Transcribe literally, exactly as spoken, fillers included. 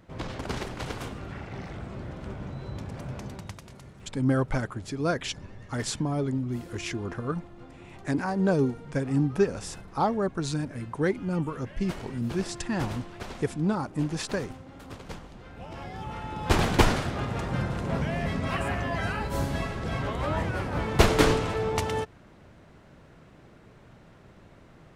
In Mayor Packard's election, I smilingly assured her, and I know that in this I represent a great number of people in this town, if not in the state.